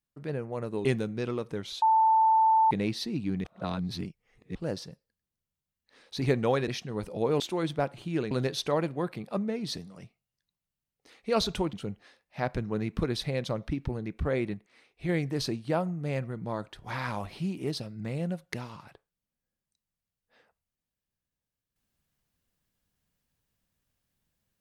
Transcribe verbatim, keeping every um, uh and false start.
I've been in one of those in the middle of their an A C unit on Z. Pleasant. So he anointed the commissioner with oil, stories about healing, and it started working amazingly. He also told us what happened when he put his hands on people and he prayed, and hearing this, a young man remarked, "Wow, he is a man of God."